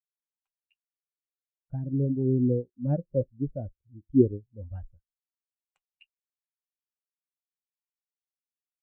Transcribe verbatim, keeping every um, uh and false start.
Kar lombo welo mar Fort Jesus nitiere Mombasa.